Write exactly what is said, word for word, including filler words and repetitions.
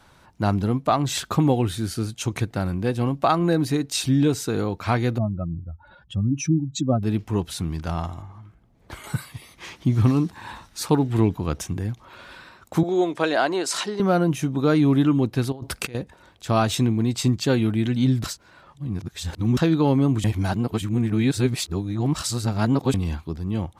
남들은 빵 실컷 먹을 수 있어서 좋겠다는데 저는 빵 냄새에 질렸어요. 가게도 안 갑니다. 저는 중국집 아들이 부럽습니다. 이거는 서로 부러울 것 같은데요. 구구공팔 님, 아니 살림하는 주부가 요리를 못해서 어떻게, 저 아시는 분이 진짜 요리를 일도 너무 사위가 오면 무조건 만나고 주문이로 이어서 여기 오면 하서사가 안 나고 하거든요.